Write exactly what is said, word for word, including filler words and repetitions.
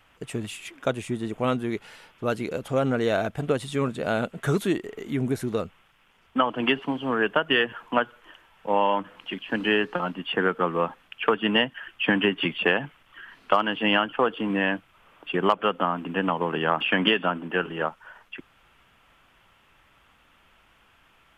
就是搞就学这光这个是吧？这个突然那里啊，判断其中这啊，可是用个手段。那我听见松松说，大家我哦，这全这当地切个个了，确实呢，全这几切，当然像杨确实呢，这拉不到当地的脑路里呀，选给当地的里呀。